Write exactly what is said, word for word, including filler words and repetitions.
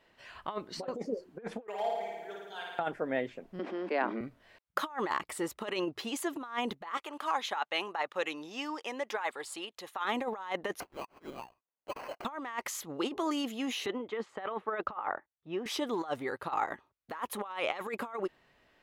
Um, so this, is, this would all be real-time confirmation. Mm-hmm. Yeah. Mm-hmm. CarMax is putting peace of mind back in car shopping by putting you in the driver's seat to find a ride that's... CarMax, we believe you shouldn't just settle for a car. You should love your car. That's why every car we...